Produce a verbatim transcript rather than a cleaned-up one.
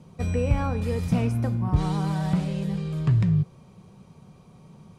The bill, you taste the wine.